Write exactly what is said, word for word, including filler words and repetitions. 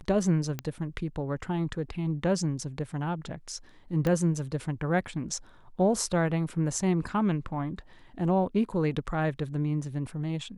dozens of different people were trying to attain dozens of different objects in dozens of different directions, all starting from the same common point and all equally deprived of the means of information.